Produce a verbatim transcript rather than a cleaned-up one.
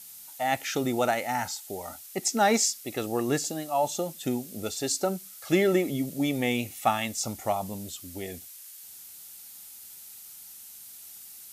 actually what I asked for. It's nice because we're listening also to the system. Clearly, you, we may find some problems with